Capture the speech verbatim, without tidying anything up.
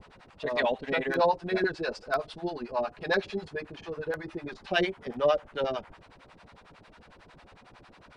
Check the uh, alternator. Check the alternators, yes, absolutely. Uh, connections, making sure that everything is tight and not uh,